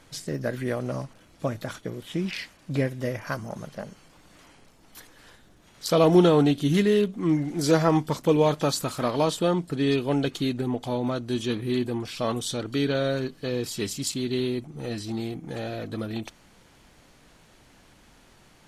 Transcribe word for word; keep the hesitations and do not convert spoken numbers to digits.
در ویانا پایتخت اتریش گرد هم آمدن. سلامونه او نیکی هیله. زه هم په خپل وار تاسو ته خراغلاس وم په دې غونډه کې د مقاومت د جبهې د مشرانو سربیره سیاسي څیرې ځینې د مدني